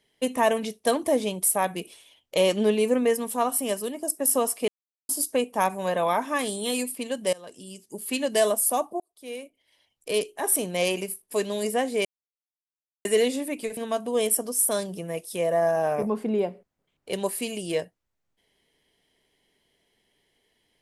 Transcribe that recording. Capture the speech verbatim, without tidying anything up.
Suspeitaram de tanta gente, sabe? É, no livro mesmo fala assim, as únicas pessoas que não suspeitavam eram a rainha e o filho dela. E o filho dela só porque, é, assim, né? Ele foi num exagero. Mas ele justificou que tinha uma doença do sangue, né? Que era Hemofilia. hemofilia.